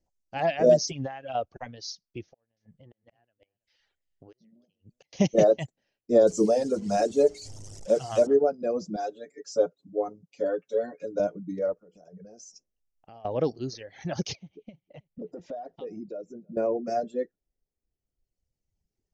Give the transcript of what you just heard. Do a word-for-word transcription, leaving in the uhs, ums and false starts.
I, I yeah. haven't seen that uh, premise before in, in an anime. yeah, it's, yeah, it's a land of magic. Uh-huh. Everyone knows magic except one character, and that would be our protagonist. Uh, what a loser. Okay. But the fact that he doesn't know magic